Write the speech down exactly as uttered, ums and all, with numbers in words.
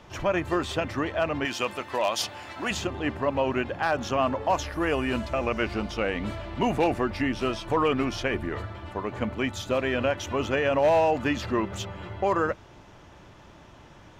twenty-first century enemies of the cross recently promoted ads on Australian television saying, "Move over, Jesus, for a new Savior." For a complete study and expose on all these groups, order